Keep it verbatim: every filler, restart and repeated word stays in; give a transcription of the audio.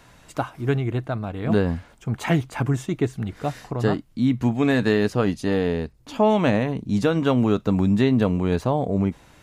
이런 얘기를 했단 말이에요. 네. 좀 잘 잡을 수 있겠습니까? 코로나? 자, 이 부분에 대해서 이제 처음에 이전 정부였던 문재인 정부에서 오미크론